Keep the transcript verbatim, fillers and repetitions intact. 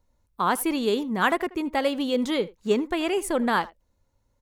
ஆசிரியை நாடகத்தின் தலைவி என்று என் பெயரை சொன்னார்.